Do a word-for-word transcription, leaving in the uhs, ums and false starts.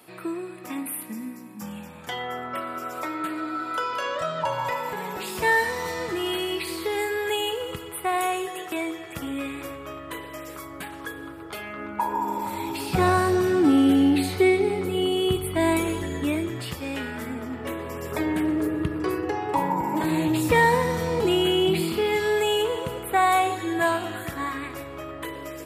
孤单思念，想你时你在天边，想你时你在眼前，想你时你在脑海。